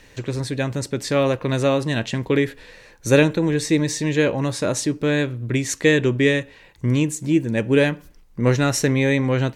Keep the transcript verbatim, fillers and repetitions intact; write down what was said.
Řekl jsem si, udělám ten speciál takhle nezávazně na čemkoliv. Vzhledem k tomu, že si myslím, že ono se asi úplně v blízké době nic dít nebude. Možná se mýlím, možná